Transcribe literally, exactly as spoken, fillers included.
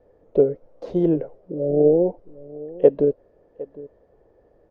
de Killua et de